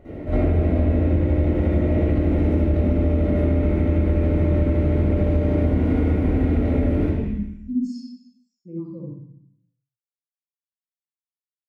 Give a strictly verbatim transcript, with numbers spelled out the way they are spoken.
一起，没错。